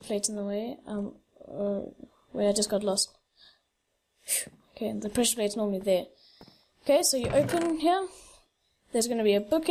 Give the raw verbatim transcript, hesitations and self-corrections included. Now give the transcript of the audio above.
plate in the way. Um, uh, where I just got lost. Okay, and the pressure plate's normally there. Okay, so you open here. There's going to be a book